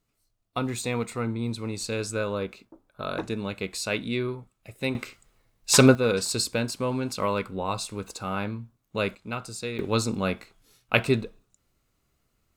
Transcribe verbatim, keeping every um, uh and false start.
understand what Troy means when he says that like uh, it didn't like excite you. I think some of the suspense moments are like lost with time. Like, not to say it wasn't like I could